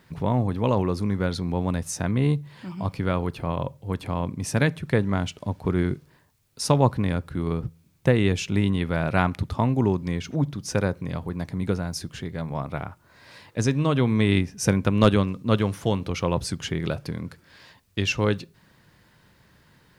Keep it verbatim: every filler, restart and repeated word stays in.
van, hogy valahol az univerzumban van egy személy, uh-huh. akivel, hogyha, hogyha mi szeretjük egymást, akkor ő szavak nélkül, teljes lényével rám tud hangolódni, és úgy tud szeretni, ahogy nekem igazán szükségem van rá. Ez egy nagyon mély, szerintem nagyon, nagyon fontos alapszükségletünk. És hogy